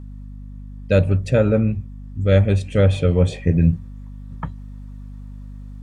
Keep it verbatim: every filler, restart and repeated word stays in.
That would tell him where his treasure was hidden.